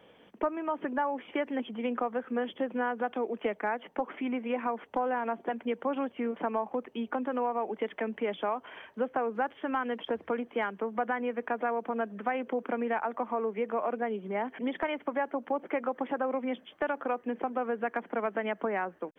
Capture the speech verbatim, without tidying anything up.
Pomimo sygnałów świetlnych i dźwiękowych mężczyzna zaczął uciekać. Po chwili wjechał w pole, a następnie porzucił samochód i kontynuował ucieczkę pieszo. Został zatrzymany przez policjantów. Badanie wykazało ponad dwa i pół promila alkoholu w jego organizmie. Mieszkaniec powiatu płockiego posiadał również czterokrotny sądowy zakaz prowadzenia pojazdu.